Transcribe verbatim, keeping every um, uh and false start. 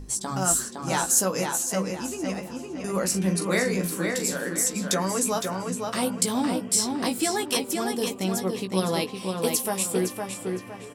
Stonks. Uh, yeah, so it's yeah, so it's, even, yeah, if even you are sometimes wary of fruit desserts. You don't always love. Don't always love. I don't. I don't. I feel like it's I feel one like of those things where people are like, it's fresh fruit.